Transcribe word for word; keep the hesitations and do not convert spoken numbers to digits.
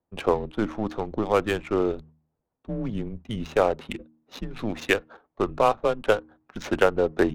城最初曾规划建设都营地下铁新宿线本八幡站至此站的北